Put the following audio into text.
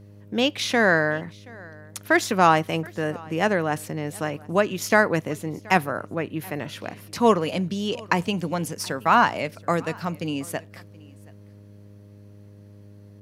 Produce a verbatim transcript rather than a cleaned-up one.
make sure, make sure first of all, I think the, all, the other lesson is like what you start with isn't ever what you finish with. Totally. And B, I think the ones that survive are the companies that